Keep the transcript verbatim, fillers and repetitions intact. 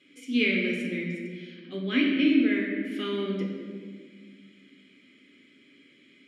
This year, listeners, a white neighbor phoned